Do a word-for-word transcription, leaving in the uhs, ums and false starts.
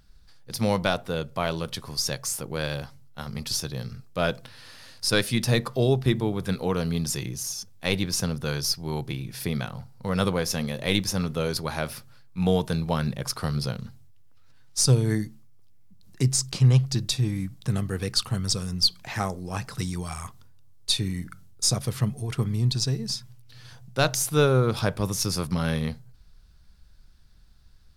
It's more about the biological sex that we're um, interested in. But so if you take all people with an autoimmune disease, eighty percent of those will be female. Or another way of saying it, eighty percent of those will have more than one X chromosome. So it's connected to the number of X chromosomes, how likely you are to suffer from autoimmune disease? That's the hypothesis of my